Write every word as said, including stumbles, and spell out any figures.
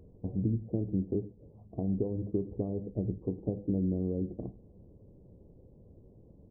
of these sentences I'm going to apply it as a professional narrator.